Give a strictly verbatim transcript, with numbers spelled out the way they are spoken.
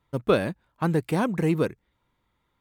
அப்ப அந்த cab driver